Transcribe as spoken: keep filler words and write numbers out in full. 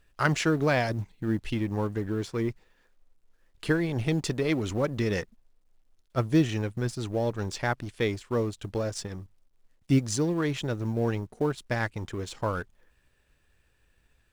"I'm sure glad," he repeated more vigorously. "Carrying him today was what did it." A vision of Missus Waldron's happy face rose to bless him. The exhilaration of the morning coursed back into his heart.